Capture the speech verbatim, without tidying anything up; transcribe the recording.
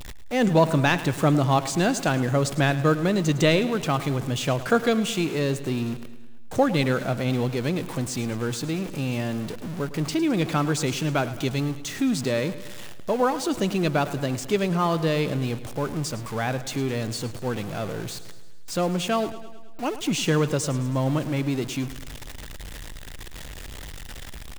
And welcome back to From the Hawk's Nest. I'm your host, Matt Bergman, and today we're talking with Michelle Kirkham. She is the coordinator of annual giving at Quincy University, and we're continuing a conversation about Giving Tuesday, but we're also thinking about the Thanksgiving holiday and the importance of gratitude and supporting others. So, Michelle, why don't you share with us a moment maybe that you